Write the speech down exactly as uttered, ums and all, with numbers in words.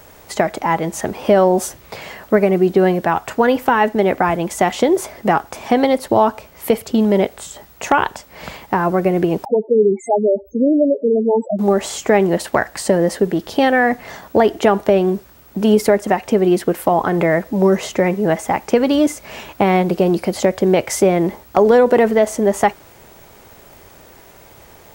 start to add in some hills. We're going to be doing about twenty-five minute riding sessions, about ten minutes walk, fifteen minutes trot. Uh, we're going to be incorporating several three minute intervals of more strenuous work. So this would be canter, light jumping. These sorts of activities would fall under more strenuous activities. And again, you can start to mix in a little bit of this in the second.